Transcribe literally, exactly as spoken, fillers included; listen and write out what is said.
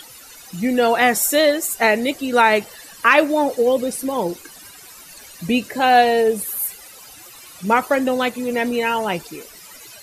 you know, as sis, at Nikki, like, I want all the smoke because my friend don't like you and that means I don't like you.